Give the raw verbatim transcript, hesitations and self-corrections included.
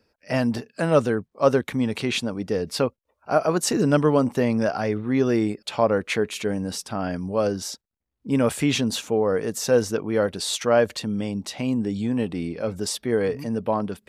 and another other communication that we did. So I, I would say the number one thing that I really taught our church during this time was, you know, Ephesians four, it says that we are to strive to maintain the unity of the Spirit in the bond of